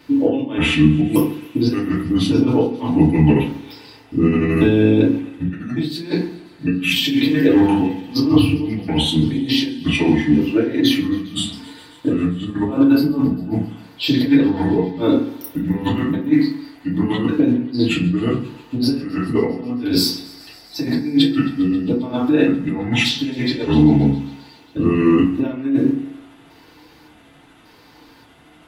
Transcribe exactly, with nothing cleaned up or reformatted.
olma işi bu. Biz de bakmadılar. Bizi şirket yapımımızın sunulmasını bir şirkette çalışıyoruz ve eşliyoruz. Bizim şirket yapımı İbrahim'in içinde bize şirketi anlatırız. sekizinci departmanda yanlış şirket yapımı. Yani